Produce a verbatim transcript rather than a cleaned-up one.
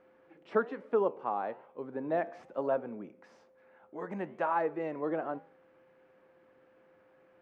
Church at Philippi, over the next eleven weeks, we're going to dive in. We're going to un-